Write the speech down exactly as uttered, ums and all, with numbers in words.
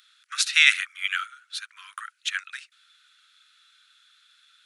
Must hear him, you know, said Margaret gently.